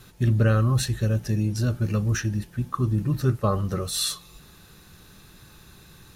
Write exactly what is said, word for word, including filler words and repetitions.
Il brano si caratterizza per la voce di spicco di Luther Vandross.